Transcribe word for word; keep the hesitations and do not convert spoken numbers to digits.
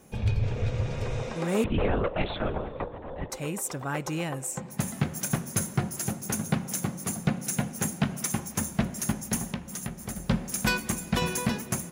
Radio Echo, a taste of ideas.